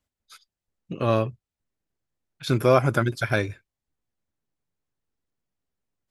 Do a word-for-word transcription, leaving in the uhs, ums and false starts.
اه، عشان تروح ما تعملش حاجة.